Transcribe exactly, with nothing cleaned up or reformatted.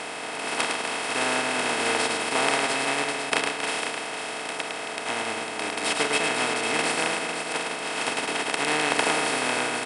Description and how to use them.